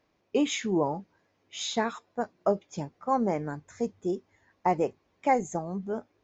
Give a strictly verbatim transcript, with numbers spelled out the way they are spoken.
Échouant, Sharpe obtient quand même un traité avec Cazembe